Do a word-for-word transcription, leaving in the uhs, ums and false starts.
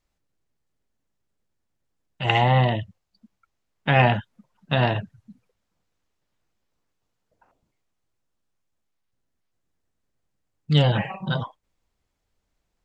À, à, à, nha.